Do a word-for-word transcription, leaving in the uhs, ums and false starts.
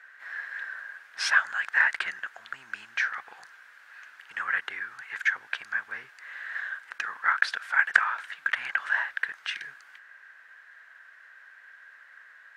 Sound like that can only mean trouble. You know what I'd do if trouble came my way? I'd throw rocks to fight it off. You could handle that, couldn't you?